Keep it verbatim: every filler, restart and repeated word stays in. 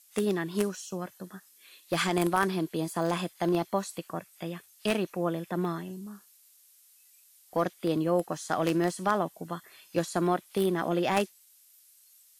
Tiinan hiussuortuma ja hänen vanhempiensa lähettämiä postikortteja eri puolilta maailmaa. Korttien joukossa oli myös valokuva, jossa Morttiina oli äiti